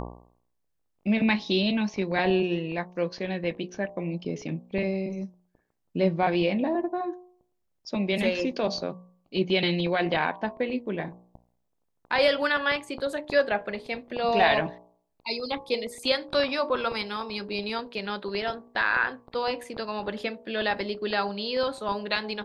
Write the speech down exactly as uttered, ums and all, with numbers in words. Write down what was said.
Me imagino, si igual las producciones de Pixar como que siempre les va bien, la verdad. Son bien Sí. exitosos y tienen igual ya hartas películas. Hay algunas más exitosas que otras, por ejemplo, Claro, hay unas que siento yo, por lo menos, mi opinión, que no tuvieron tanto éxito como por ejemplo la película Unidos o Un Gran Dinosaurio.